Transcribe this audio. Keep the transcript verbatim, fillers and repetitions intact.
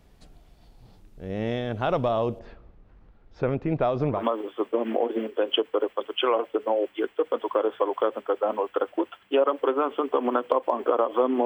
And how about seventeen thousand baht? Urmează să dăm ordine de începere pentru celelalte nouă obiecte pentru care s-a lucrat încă de anul trecut, iar în prezent suntem în etapa în care avem